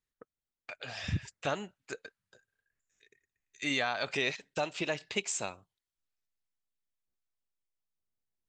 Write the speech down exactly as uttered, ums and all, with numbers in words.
Dann, d- ja, okay, dann vielleicht Pixar.